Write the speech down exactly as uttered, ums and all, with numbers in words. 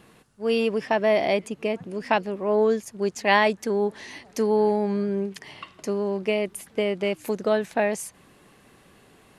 We we have an etiquette, we have rules. We try to to um, to get the, the foot golfers